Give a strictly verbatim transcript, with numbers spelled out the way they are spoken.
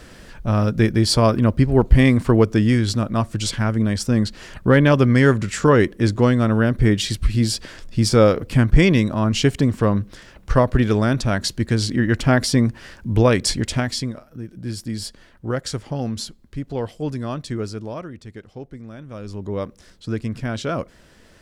Uh, they, they saw, you know, people were paying for what they use, not not for just having nice things. Right now, the mayor of Detroit is going on a rampage. He's he's he's uh, campaigning on shifting from property to land tax because you're, you're taxing blight. You're taxing these these wrecks of homes people are holding on to as a lottery ticket, hoping land values will go up so they can cash out.